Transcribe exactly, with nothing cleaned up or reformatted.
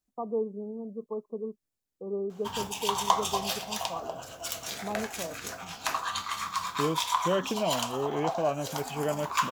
poderzinho depois que ele, ele deixou de ter videogame de console. Minecraft. Eu, pior que não, eu, eu ia falar, né, eu comecei a jogar no Xbox.